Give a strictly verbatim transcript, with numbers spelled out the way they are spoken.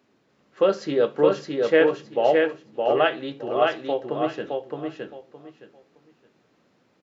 First, he approached he Chef Bob politely to ask for permission. For permission.